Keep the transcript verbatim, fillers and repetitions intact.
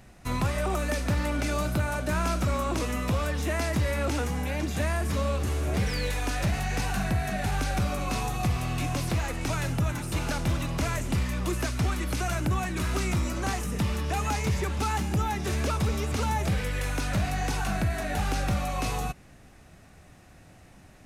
Моє гуляки не б'ють за дорогу, больше делаем, меньше слов. И пускай в твоем доме всегда будет праздник, пусть обходит стороной любые ненасти. Давай еще по одной, да чтобы не сглазить.